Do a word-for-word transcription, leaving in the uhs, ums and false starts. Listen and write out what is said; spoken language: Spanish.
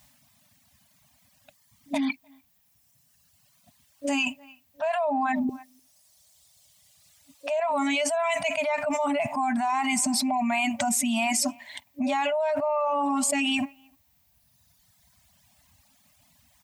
Sí, pero bueno. Pero bueno, yo solamente quería como recordar esos momentos y eso. Ya luego seguimos.